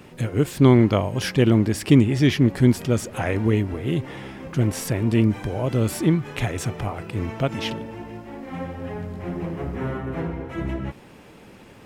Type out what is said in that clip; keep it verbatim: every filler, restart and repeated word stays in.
Eröffnung der Ausstellung des chinesischen Künstlers Ai Weiwei, Transcending Borders im Kaiserpark in Bad Ischl.